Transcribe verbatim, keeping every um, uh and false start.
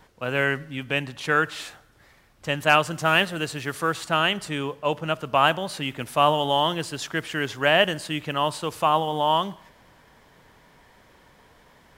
Whether you've been to church ten thousand times or this is your first time, to open up the Bible so you can follow along as the Scripture is read, and so you can also follow along